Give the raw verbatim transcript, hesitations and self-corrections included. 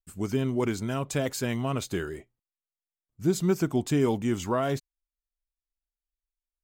within what is now Taksang Monastery. This mythical tale gives rise